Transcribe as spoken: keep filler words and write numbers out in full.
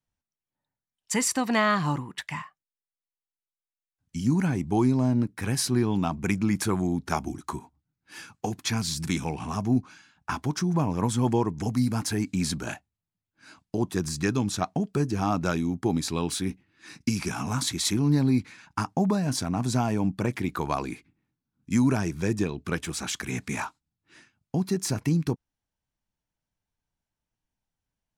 Cestovná horúčka. Juraj Bojlen kreslil na bridlicovú tabuľku. Občas zdvihol hlavu a počúval rozhovor v obývacej izbe. Otec s dedom sa opäť hádajú, pomyslel si. Ich hlasy silneli a obaja sa navzájom prekrikovali. Juraj vedel, prečo sa škriepia. Otec sa týmto